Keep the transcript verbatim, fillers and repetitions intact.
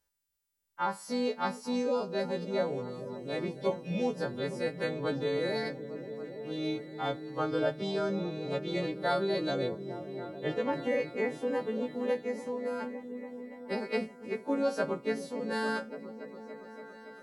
Así ha sido desde el día uno. La he visto muchas veces, tengo el D V D y a, cuando la pillo, en, la pillo en el cable la veo. El tema es que es una película que es una... Es, es, es curiosa porque es una...